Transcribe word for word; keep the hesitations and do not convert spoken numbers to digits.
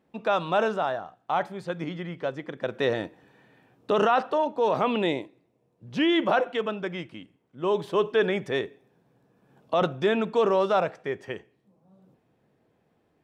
उनका मर्ज आया, आठवीं सदी हिजरी का जिक्र करते हैं, तो रातों को हमने जी भर के बंदगी की, लोग सोते नहीं थे और दिन को रोजा रखते थे।